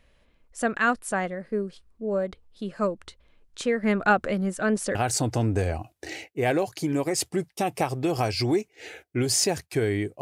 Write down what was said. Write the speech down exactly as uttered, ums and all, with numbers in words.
Some outsider who would, he hoped, cheer him up in his uncertainty. Santander. Et alors qu'il ne reste plus qu'un quart d'heure à jouer, le cercueil